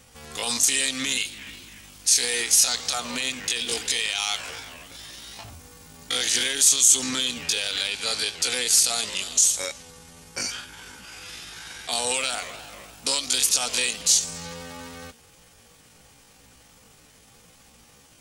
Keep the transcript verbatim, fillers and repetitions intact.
Confía en mí. Sé exactamente lo que hago. Regreso su mente a la edad de tres años. Ahora, ¿dónde está Denji?